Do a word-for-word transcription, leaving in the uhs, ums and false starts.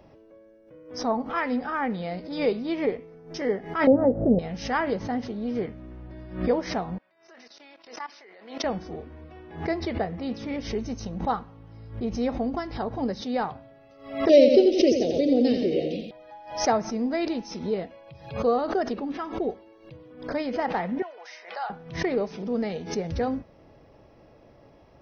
从二零二二年一月一日至二零二四年十二月三十一日，由省、自治区、直辖市人民政府根据本地区实际情况以及宏观调控的需要，对中至小规模纳税人、小型微利企业和个体工商户，可以在百分之五十的税额幅度内减征。